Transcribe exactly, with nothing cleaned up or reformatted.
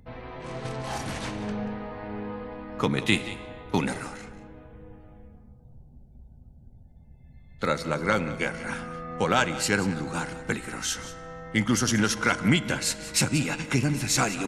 Cometí un error. Tras la Gran Guerra, Polaris era un lugar peligroso. Incluso sin los Kragmitas, sabía que era necesario